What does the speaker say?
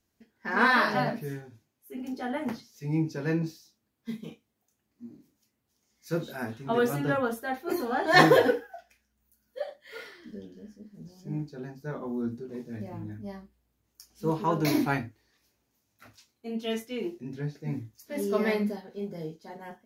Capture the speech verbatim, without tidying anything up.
हाँ singing challenge singing challenge so I think our singer will start first one singing challenge that I will do later. Yeah, yeah. yeah. So how do you find interesting interesting please yeah. comment in the channel